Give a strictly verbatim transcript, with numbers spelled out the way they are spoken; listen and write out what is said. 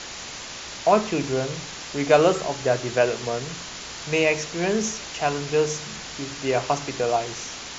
All children, regardless of their development, may experience challenges if they are hospitalized.